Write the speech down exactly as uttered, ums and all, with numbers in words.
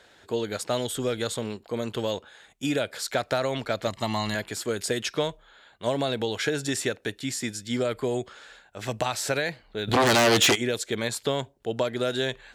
kolega Stano Suvák, ja som komentoval Irak s Katarom, Katar tam mal nejaké svoje C-čko, normálne bolo šesťdesiatpäť tisíc divákov v Basre, to je druhé najväčšie iracké mesto po Bagdade,